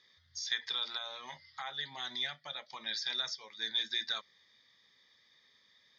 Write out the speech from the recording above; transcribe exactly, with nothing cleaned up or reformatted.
se trasladó a Alemania para ponerse a las órdenes de Daud.